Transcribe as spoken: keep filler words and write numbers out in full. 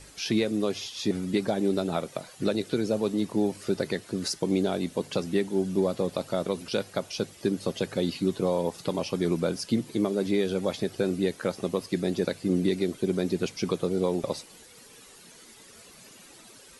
przyjemność w bieganiu na nartach. Dla niektórych zawodników, tak jak wspominali podczas biegu, była to taka rozgrzewka przed tym, co czeka ich jutro w Tomaszowie Lubelskim i mam nadzieję, że właśnie ten bieg krasnobrodzki będzie takim biegiem, który będzie też przygotowywał osób.